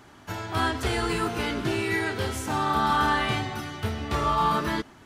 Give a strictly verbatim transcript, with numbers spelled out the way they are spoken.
until you can hear the sign.